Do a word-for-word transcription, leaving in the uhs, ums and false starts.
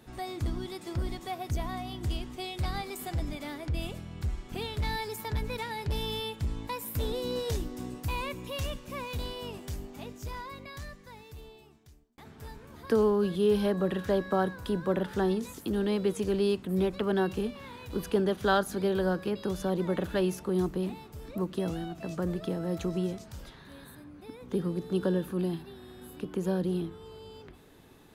पल दूर दूर बह जाएंगे फिर नाल समंदरा दे, फिर नाल समंदरा दे असी ऐथे खड़े है जाना पड़े। तो ये है बटरफ्लाई पार्क की बटरफ्लाईज। इन्होंने बेसिकली एक नेट बना के उसके अंदर फ्लावर्स वगैरह लगा के तो सारी बटरफ्लाईज़ को यहाँ पे वो किया हुआ है, मतलब बंद किया हुआ है जो भी है। देखो कितनी कलरफुल है, कितनी सारी हैं।